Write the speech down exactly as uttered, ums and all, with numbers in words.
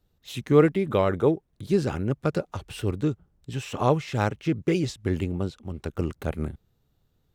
Security guard گوٚو یہ زاننہٕ پتہٕ افسردہ ز سُہ آو شہرچہِ بیٚیس بلڈنگہِ منٛز منتقل کرنہٕ۔